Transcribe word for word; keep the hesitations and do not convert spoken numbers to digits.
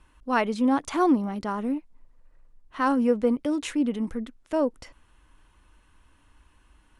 Why did you not tell me, my daughter? How you have been ill-treated and provoked.